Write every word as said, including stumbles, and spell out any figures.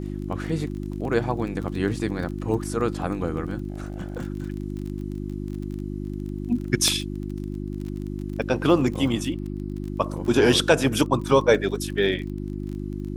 막 회식 오래 하고 있는데 갑자기 열 시 되면 그냥 벅 쓰러져 자는 거야 그러면? 그치. 약간 그런 느낌이지. 막 어, 무조건 열 시까지 무조건 들어가야 되고 집에